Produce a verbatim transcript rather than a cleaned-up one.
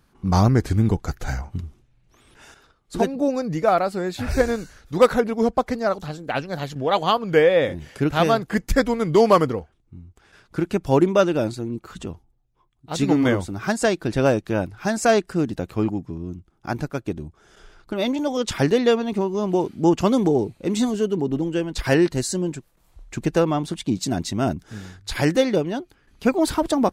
마음에 드는 것 같아요. 음. 성공은 근데, 네가 알아서 해. 실패는 누가 칼 들고 협박했냐라고 다시 나중에 다시 뭐라고 하면 돼. 음, 그렇게, 다만 그 태도는 너무 마음에 들어. 음, 그렇게 버림받을 가능성이 크죠. 지금으로서는 한 사이클 제가 약간 한 사이클이다 결국은 안타깝게도. 그럼 엠지 노조가 잘 되려면은 결국은 뭐 뭐 저는 뭐 엠지 노조도 뭐 노동자면 잘 됐으면 좋, 좋겠다는 마음 솔직히 있진 않지만 음. 잘 되려면 결국은 사업장 바,